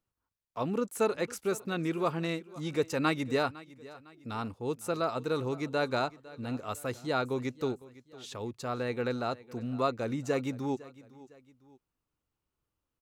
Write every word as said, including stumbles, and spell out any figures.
ಅಮೃತ್ಸರ್ ಎಕ್ಸ್ಪ್ರೆಸ್ನ ನಿರ್ವಹಣೆ ಈಗ ಚೆನ್ನಾಗಿದ್ಯಾ? ನಾನ್ ಹೋದ್ಸಲ ಅದ್ರಲ್ಲ್ ಹೋಗಿದ್ದಾಗ ನಂಗ್ ಅಸಹ್ಯ ಆಗೋಗಿತ್ತು, ಶೌಚಾಲಯಗಳೆಲ್ಲ ತುಂಬಾ ಗಲೀಜಾಗಿದ್ವು.